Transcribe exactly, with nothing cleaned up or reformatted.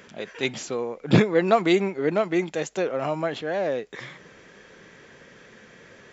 I think so. we're not being we're not being tested on how much, right?